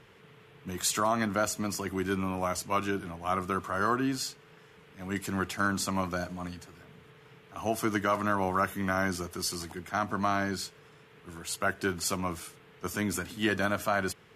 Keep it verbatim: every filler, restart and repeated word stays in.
make strong investments like we did in the last budget in a lot of their priorities, and we can return some of that money to them. Now, hopefully the governor will recognize that this is a good compromise. We've respected some of the things that he identified as